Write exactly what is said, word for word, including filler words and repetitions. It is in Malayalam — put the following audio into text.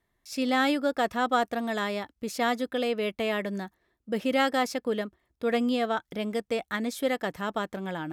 ശിലായുഗ കഥാപാത്രങ്ങളായ പിശാചുക്കളെ വേട്ടയാടുന്ന ബഹിരാകാശകുലം തുടങ്ങിയവ രംഗത്തെ അനശ്വര കഥാപാത്രങ്ങളാണ്